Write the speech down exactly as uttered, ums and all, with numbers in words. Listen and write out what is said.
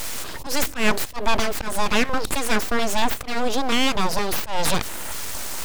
Os estados poderão fazer anos desafios extraordinários, ou seja,